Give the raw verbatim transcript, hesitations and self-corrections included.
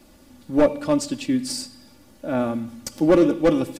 what constitutes, um, what are the, what are the